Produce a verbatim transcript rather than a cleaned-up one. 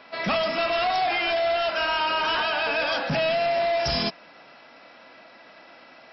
Cosa voglio da te?